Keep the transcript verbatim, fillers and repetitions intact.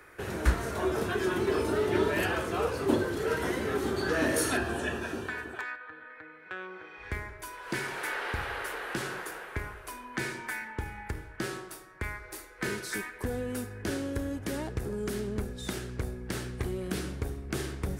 It's a great big atlas, yeah,